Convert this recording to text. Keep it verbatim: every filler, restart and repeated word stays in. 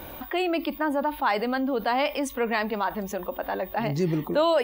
वाकई में कितना ज़्यादा फ़ायदेमंद होता है इस प्रोग्राम के माध्यम से उनको पता लगता है। जी बिल्कुल। तो